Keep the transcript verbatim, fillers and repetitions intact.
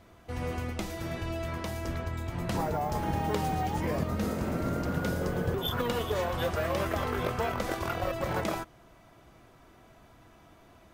Right on. School zones available.